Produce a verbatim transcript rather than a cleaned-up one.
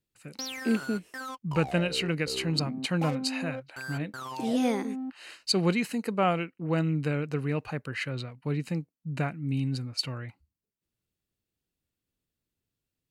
It. Mm-hmm. But then it sort of gets turns on turned on its head, right? Yeah. So what do you think about it when the the real Piper shows up? What do you think that means in the story?